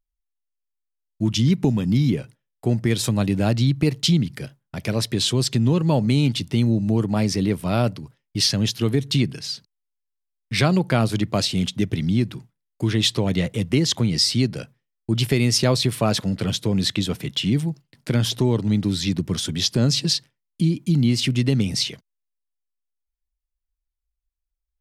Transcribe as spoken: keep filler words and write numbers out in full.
O de hipomania, com personalidade hipertímica, aquelas pessoas que normalmente têm o humor mais elevado e são extrovertidas. Já no caso de paciente deprimido, cuja história é desconhecida, o diferencial se faz com transtorno esquizoafetivo, transtorno induzido por substâncias e início de demência.